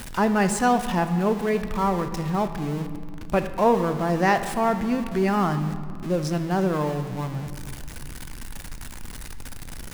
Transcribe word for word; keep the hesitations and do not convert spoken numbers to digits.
I myself have no great power to help you, but over by that far butte beyond lives another old woman.